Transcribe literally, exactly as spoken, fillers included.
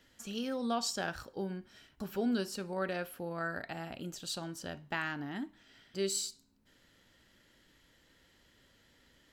Het is heel lastig om gevonden te worden voor uh, interessante banen. Dus